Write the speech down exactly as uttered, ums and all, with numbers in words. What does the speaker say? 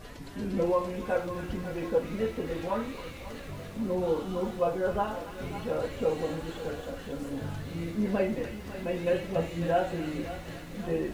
El meu amic Carlos Martínez Cabinet, de bon, no, no us va agradar, ja, ja ho vam descartar. I, i mai més, mai més la mirar de, de,